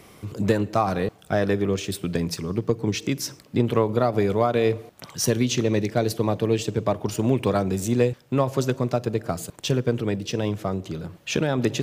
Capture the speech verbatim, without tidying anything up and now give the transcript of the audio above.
dentare a elevilor și studenților. După cum știți, dintr-o gravă eroare, serviciile medicale stomatologice pe parcursul multor ani de zile nu au fost decontate de casă, cele pentru medicina infantilă. Și noi am decis